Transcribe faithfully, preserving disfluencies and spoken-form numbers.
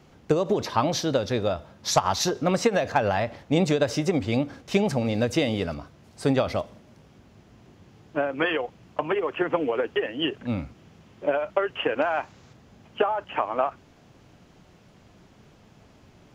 得不偿失的这个傻事。那么现在看来，您觉得习近平听从您的建议了吗，孙教授？呃，没有，没有听从我的建议。嗯。呃，而且呢，加强了